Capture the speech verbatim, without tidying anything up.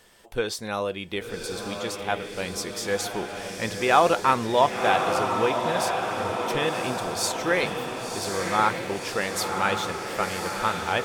personality differences, we just haven't been successful. And to be able to unlock that as a weakness and turn it into a strength is a remarkable transformation. Funny the pun, hey?